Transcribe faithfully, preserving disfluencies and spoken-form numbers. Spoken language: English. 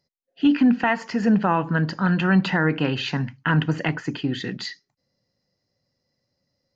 He confessed his involvement under interrogation and was executed.